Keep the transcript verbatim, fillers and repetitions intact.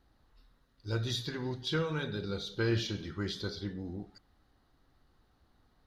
La distribuzione della specie di questa tribù